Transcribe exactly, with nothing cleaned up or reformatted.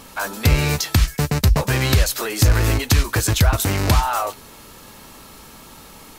I need, oh baby yes please, everything you do, cause it drives me wild.